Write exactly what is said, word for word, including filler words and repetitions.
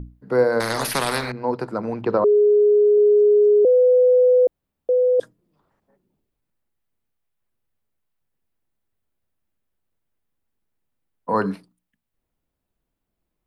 بعصر عليها نقطة ليمون كده. قول.